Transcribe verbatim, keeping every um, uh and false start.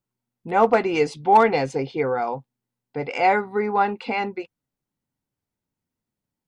Nobody is born as a hero, but everyone can be